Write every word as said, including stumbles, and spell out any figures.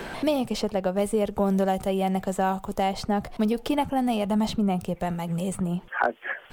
Melyek esetleg a vezérgondolatai ennek az alkotásnak? Mondjuk kinek lenne érdemes mindenképpen megnézni? Hát